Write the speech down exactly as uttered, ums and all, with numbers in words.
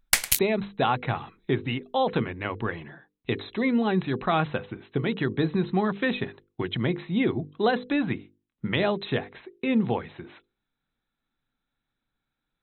Stamps dot com is the ultimate no-brainer. It streamlines your processes to make your business more efficient, which makes you less busy. Mail checks, invoices,